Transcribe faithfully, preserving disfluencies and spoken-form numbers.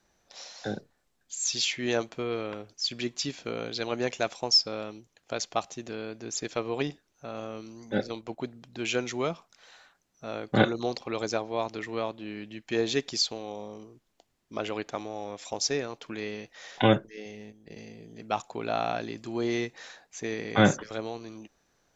Euh, Si je suis un peu euh, subjectif, euh, j'aimerais bien que la France euh, fasse partie de, de ses favoris. Euh, ouais, Ils ont beaucoup de, de jeunes joueurs, euh, comme ouais, le montre le réservoir de joueurs du, du P S G qui sont euh, majoritairement français, hein, tous les, ouais, les, les, les Barcola, les Doué, c'est, ouais, c'est vraiment une